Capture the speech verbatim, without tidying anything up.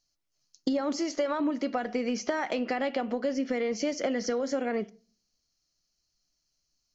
Hi ha un sistema multipartidista encara que amb poques diferències en les seves organitzacions.